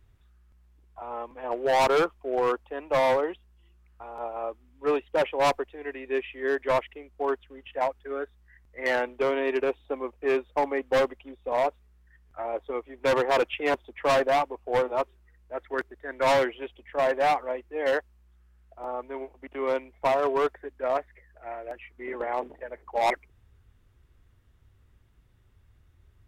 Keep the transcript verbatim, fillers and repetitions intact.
um, and water for ten dollars. Uh, really special opportunity this year. Josh Kingports reached out to us and donated us some of his homemade barbecue sauce. Uh, so if you've never had a chance to try that before, that's that's worth the ten dollars just to try that right there. Um, then we'll be doing fireworks at dusk. Uh, that should be around ten o'clock.